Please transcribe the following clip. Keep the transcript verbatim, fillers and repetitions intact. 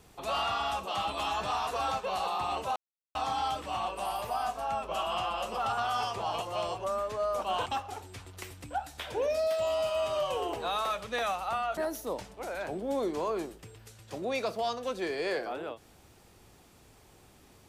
아, 좋네요. 아, 했어. 그래. 정국이, 정국이가 소화하는 거지. 맞아.